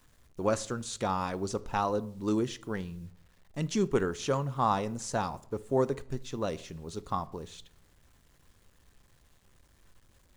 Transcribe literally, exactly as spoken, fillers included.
The western sky was a pallid bluish-green, and Jupiter shone high in the south before the capitulation was accomplished.